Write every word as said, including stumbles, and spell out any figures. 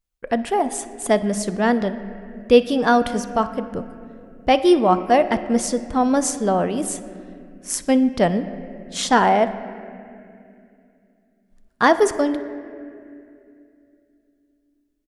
"Address," said Mister Brandon, taking out his pocketbook. "Peggy Walker at Mister Thomas Lawrie's, Swinton, Shire." I was going to